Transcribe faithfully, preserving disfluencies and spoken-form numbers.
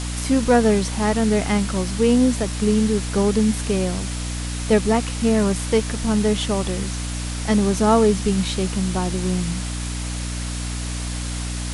Two brothers had on their ankles wings that gleamed with golden scales. Their black hair was thick upon their shoulders, and was always being shaken by the wind.